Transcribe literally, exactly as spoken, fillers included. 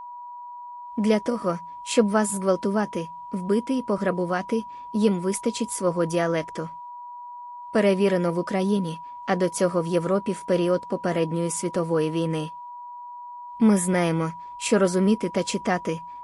Для того, щоб вас зґвалтувати, вбити і пограбувати, їм вистачить свого діалекту. Перевірено в Україні, а до цього в Європі в період попередньої світової війни. Ми знаємо, що розуміти та читати